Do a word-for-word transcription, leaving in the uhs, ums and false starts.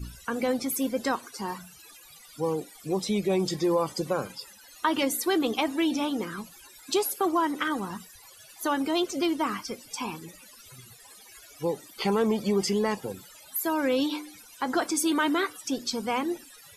I'm going to see the doctor. Well, what are you going to do after that? I go swimming every day now, just for one hour. So I'm going to do that at ten. Well, can I meet you at eleven? Sorry, I've got to see my maths teacher then.